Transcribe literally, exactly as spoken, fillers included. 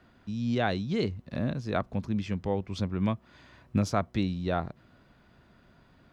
I A I, hein, c'est la contribution pour tout simplement dans sa pays.